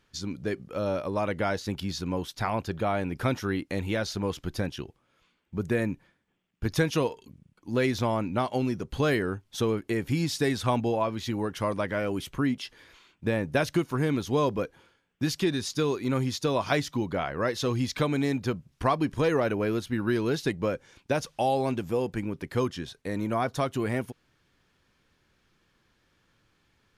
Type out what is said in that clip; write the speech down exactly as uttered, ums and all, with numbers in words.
Some, they, uh, a lot of guys think he's the most talented guy in the country, and he has the most potential. But then potential lays on not only the player. So if, if he stays humble, obviously works hard like I always preach, then that's good for him as well. But this kid is still, you know, he's still a high school guy, right? So he's coming in to probably play right away. Let's be realistic, but that's all on developing with the coaches. And, you know, I've talked to a handful